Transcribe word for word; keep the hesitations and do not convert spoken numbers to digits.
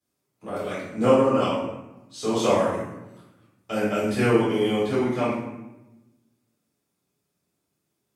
Right? Like, no, no, no. So sorry. Un- until you know, until we come